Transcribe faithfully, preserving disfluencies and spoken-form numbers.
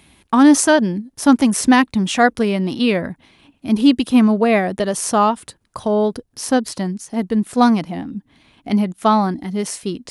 On a sudden, something smacked him sharply in the ear, and he became aware that a soft, cold substance had been flung at him, and had fallen at his feet.